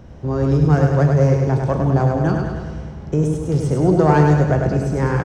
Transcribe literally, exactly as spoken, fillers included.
Automovilismo después de la Fórmula uno. Es el segundo año que Patricia